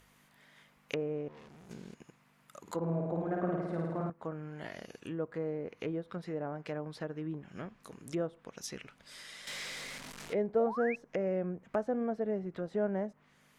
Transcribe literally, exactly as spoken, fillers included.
eh, como, como una conexión con, con eh, lo que ellos consideraban que era un ser divino, ¿no? Con Dios, por decirlo. Entonces, eh, pasan una serie de situaciones